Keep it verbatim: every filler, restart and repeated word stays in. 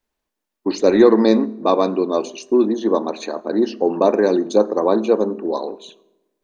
Posteriorment va abandonar els estudis i va marxar a París on va realitzar treballs eventuals.